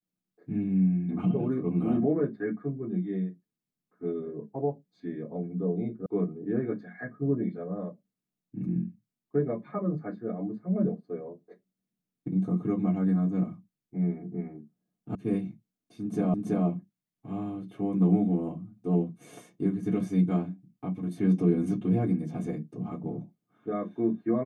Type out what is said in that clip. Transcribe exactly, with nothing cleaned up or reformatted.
음. 아 그러니까 우리 우리 그런가요? 몸의 제일 큰 근육이 그 허벅지, 엉덩이, 등근 여기가 제일 큰 근육이잖아. 음. 그러니까 팔은 사실 아무 상관이 없어요. 그러니까 그런 말 하긴 하더라. 음, 음, 오케이. 진짜 진짜 아 조언 너무 고마워. 또 이렇게 들었으니까 앞으로 집에서 또 연습도 해야겠네. 자세 또 하고. 야, 그 기왕